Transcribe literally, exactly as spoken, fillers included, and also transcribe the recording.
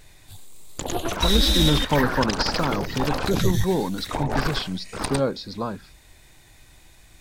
Agostino's polyphonic style played a crucial role in his compositions throughout his life.